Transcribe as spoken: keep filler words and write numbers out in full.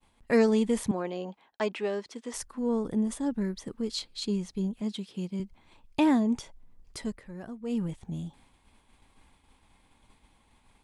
Early this morning, I drove to the school in the suburbs at which she is being educated and took her away with me.